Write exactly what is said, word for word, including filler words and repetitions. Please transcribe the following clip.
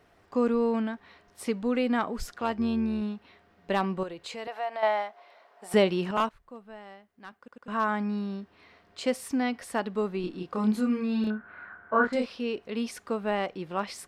korun, cibuli na uskladnění, brambory červené, zelí hlávkové na krhání, česnek sadbový i konzumní, ořechy lískové i vlašské,